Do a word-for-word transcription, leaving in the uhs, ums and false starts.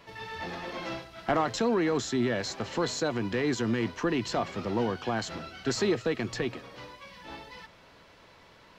At Artillery O C S, the first seven days are made pretty tough for the lower classmen to see if they can take it.